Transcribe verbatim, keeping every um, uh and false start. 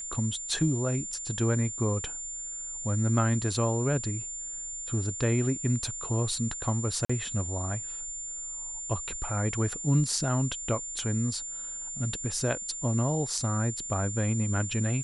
comes too late to do any good, when the mind is already, through the daily intercourse and conversation of life, occupied with unsound doctrines and beset on all sides by vain imagination.